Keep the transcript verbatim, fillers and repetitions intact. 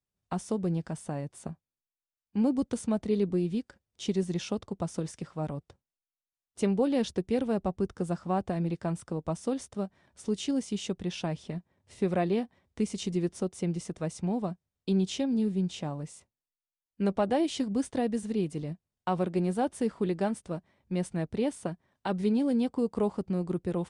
особо не касается. Мы будто смотрели боевик через решетку посольских ворот. Тем более, что первая попытка захвата американского посольства случилась еще при Шахе в феврале тысяча девятьсот семьдесят восьмого и ничем не увенчалась. Нападающих быстро обезвредили, а в организации хулиганства местная пресса обвинила некую крохотную группировку